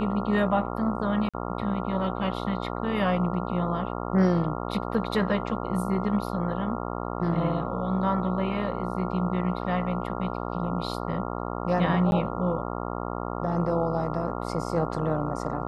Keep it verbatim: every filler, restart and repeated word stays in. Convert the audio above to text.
videoya baktığın zaman hep bütün videolar karşına çıkıyor ya, aynı videolar. Hmm. Çıktıkça da çok izledim sanırım. Hmm. Ee, ondan dolayı izlediğim görüntüler beni çok etkilemişti. Yani Yani o o ben de o olayda sesi hatırlıyorum mesela.